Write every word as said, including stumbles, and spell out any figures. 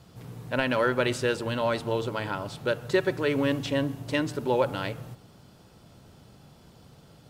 And I know everybody says the wind always blows at my house, but typically wind tends to blow at night.